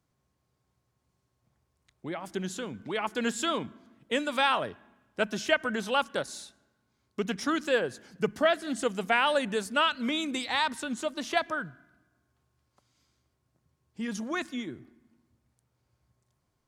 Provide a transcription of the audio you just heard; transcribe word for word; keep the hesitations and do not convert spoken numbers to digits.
We often assume, we often assume in the valley that the shepherd has left us. But the truth is, the presence of the valley does not mean the absence of the shepherd. He is with you.